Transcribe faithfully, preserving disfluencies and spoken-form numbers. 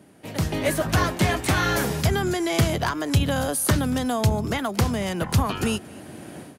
It's about damn time. In a minute, I'ma need a sentimental man or woman to pump me.